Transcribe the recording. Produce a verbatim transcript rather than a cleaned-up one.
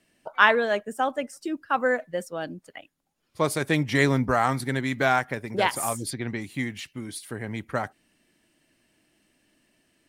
I really like the Celtics to cover this one tonight. Plus, I think Jaylen Brown's going to be back. I think that's yes. obviously going to be a huge boost for him. He practiced